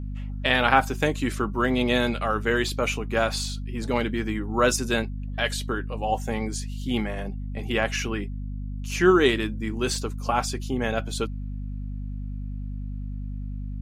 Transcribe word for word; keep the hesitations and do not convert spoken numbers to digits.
And I have to thank you for bringing in our very special guest. He's going to be the resident expert of all things He-Man, and he actually curated the list of classic He-Man episodes